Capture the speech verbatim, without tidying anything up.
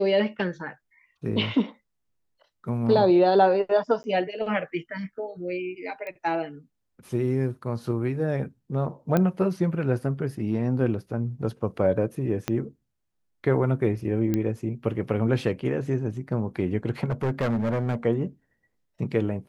voy a descansar. Sí, La como, vida, la vida social de los artistas es como muy apretada, ¿no? sí, con su vida, no, bueno, todos siempre la están persiguiendo, y lo están, los paparazzi y así. Qué bueno que decidió vivir así, porque por ejemplo Shakira sí es así como que yo creo que no puede caminar en una calle sin que la